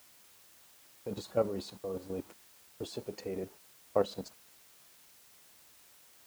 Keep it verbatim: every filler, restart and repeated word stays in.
The discovery supposedly precipitated Parsons'